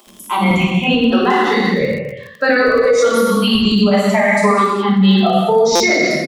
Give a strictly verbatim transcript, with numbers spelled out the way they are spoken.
and a decaying electric grid, federal officials believe the U S territory can make a full shift